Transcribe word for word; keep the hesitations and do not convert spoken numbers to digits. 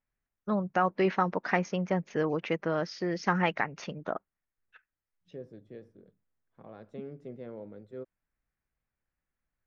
弄到对方不开心，这样子我觉得是伤害感情的。确实确实。好了，今今天我们就